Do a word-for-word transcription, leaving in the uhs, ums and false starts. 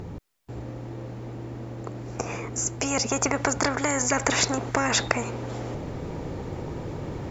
сбер я тебя поздравляю с завтрашней пашкой